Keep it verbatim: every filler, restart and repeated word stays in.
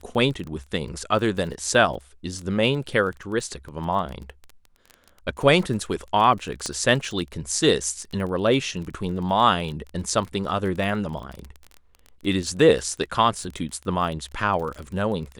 acquainted with things other than itself is the main characteristic of a mind. Acquaintance with objects essentially consists in a relation between the mind and something other than the mind. It is this that constitutes the mind's power of knowing things.